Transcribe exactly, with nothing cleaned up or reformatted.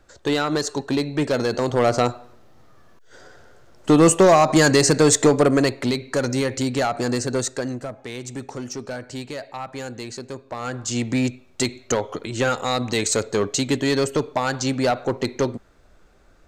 तो यहाँ मैं इसको क्लिक भी कर देता हूँ थोड़ा सा। तो दोस्तों आप यहाँ देख सकते हो इसके ऊपर मैंने क्लिक कर दिया, ठीक है। आप यहाँ देख सकते हो इसका इनका पेज भी खुल चुका है, ठीक है। आप यहाँ देख सकते हो पाँच जी बी टिकटॉक, यहाँ आप देख सकते हो, ठीक है। तो ये दोस्तों पाँच जी बी आपको टिकटॉक